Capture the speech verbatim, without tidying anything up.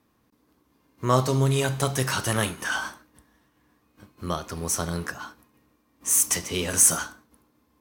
まともにやったって勝てないんだ。まともさなんか捨ててやるさ。